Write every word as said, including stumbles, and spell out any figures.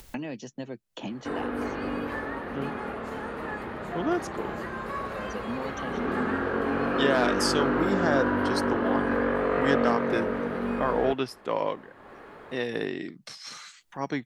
I don't know, it just never came to that. Mm-hmm. Well, that's cool. Is it more attention? Yeah, so we had just the one. We adopted our oldest dog a, probably